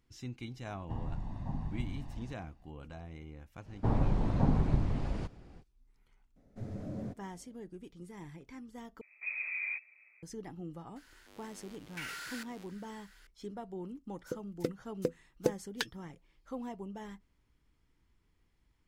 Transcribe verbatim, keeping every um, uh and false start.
Xin kính chào quý thính giả của Đài Phát thanh Truyền hình. Và xin mời quý vị thính giả hãy tham gia câu giáo sư Đặng Hùng Võ qua số điện thoại không hai bốn ba chín ba bốn một không bốn không và số điện thoại không hai bốn ba